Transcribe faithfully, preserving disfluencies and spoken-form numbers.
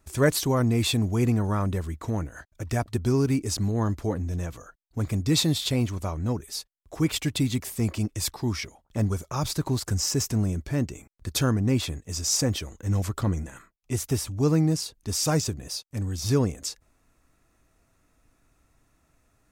threats to our nation waiting around every corner, adaptability is more important than ever. When conditions change without notice, quick strategic thinking is crucial. And with obstacles consistently impending, determination is essential in overcoming them. It's this willingness, decisiveness, and resilience